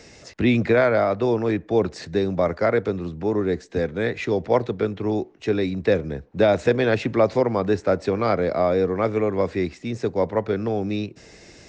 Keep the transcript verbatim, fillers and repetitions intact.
prin crearea a două noi porți de îmbarcare pentru zboruri externe și o poartă pentru cele interne. De asemenea, și platforma de staționare a aeronavelor va fi extinsă cu aproape nouă mii